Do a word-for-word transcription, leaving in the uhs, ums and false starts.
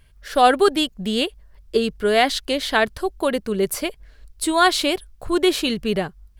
সর্বদিক দিয়ে এই প্রয়াসকে সার্থক করে তুলেছে চুঁআসের ক্ষুদে শিল্পীরা।